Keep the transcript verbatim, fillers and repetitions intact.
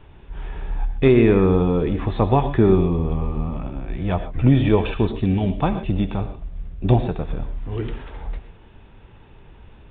Et euh, il faut savoir que euh, il y a plusieurs choses qui n'ont pas été dites dans cette affaire. Oui.